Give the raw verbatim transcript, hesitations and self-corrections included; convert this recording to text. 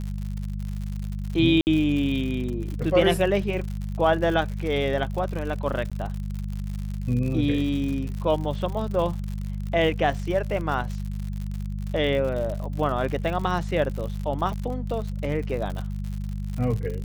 Y tú tienes que elegir cuál de las que de las cuatro es la correcta. Okay. Y como somos dos, el que acierte más, eh, bueno, el que tenga más aciertos o más puntos es el que gana. Ok.